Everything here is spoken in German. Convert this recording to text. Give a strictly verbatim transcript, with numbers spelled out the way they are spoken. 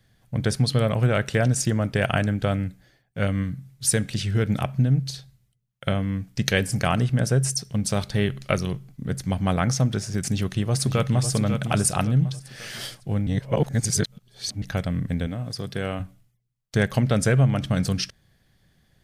Und das muss man dann auch wieder erklären, ist jemand, der einem dann ähm, sämtliche Hürden abnimmt, ähm, die Grenzen gar nicht mehr setzt und sagt, hey, also jetzt mach mal langsam, das ist jetzt nicht okay, was du gerade machst, sondern alles annimmt. Und jetzt ist die Schwierigkeit am Ende, ne? Also der, der kommt dann selber manchmal in so ein